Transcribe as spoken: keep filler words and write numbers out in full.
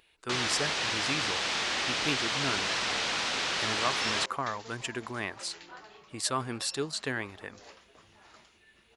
Though he sat at his easel, he painted none, and as often as Carl ventured a glance, he saw him still staring at him.